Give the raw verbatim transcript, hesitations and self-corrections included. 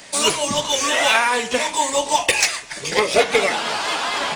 ロコロコロコロコロコ。さっきから